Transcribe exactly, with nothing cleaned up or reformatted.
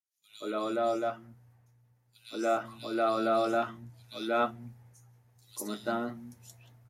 Hola, hola, hola. Hola, hola, hola, hola. Hola. ¿Cómo están?